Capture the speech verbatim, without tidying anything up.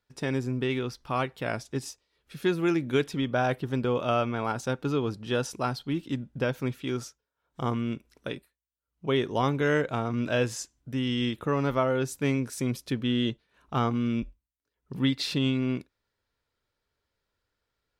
Tennis and Bagels podcast. It's it feels really good to be back, even though uh, my last episode was just last week. It definitely feels um like way longer um as the coronavirus thing seems to be um reaching